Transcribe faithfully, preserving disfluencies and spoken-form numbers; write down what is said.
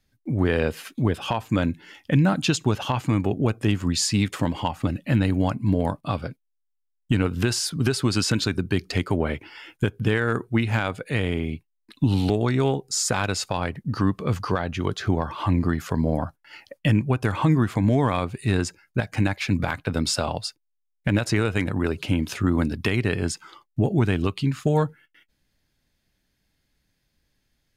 with with Hoffman, and not just with Hoffman, but what they've received from Hoffman, and they want more of it. You know, this this was essentially the big takeaway, that there we have a loyal, satisfied group of graduates who are hungry for more. And what they're hungry for more of is that connection back to themselves. And that's the other thing that really came through in the data is, what were they looking for?